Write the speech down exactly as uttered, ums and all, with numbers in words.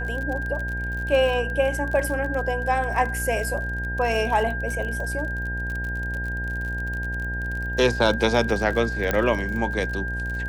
injusto que, que esas personas no tengan acceso pues a la especialización. Exacto, exacto, o sea, considero lo mismo que tú.